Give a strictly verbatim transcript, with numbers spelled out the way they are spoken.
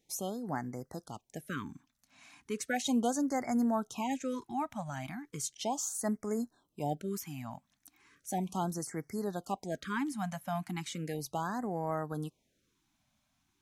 say when they pick up the phone. The expression doesn't get any more casual or politer. It's just simply 여보세요. Sometimes it's repeated a couple of times when the phone connection goes bad or when you